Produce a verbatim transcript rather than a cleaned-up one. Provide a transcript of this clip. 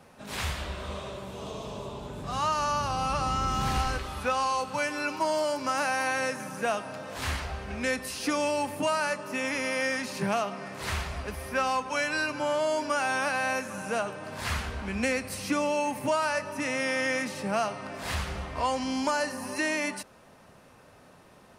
الثوب الممزق نتشوفه تشهق، الثوب الممزق من تشوفه تشهق. أم الزج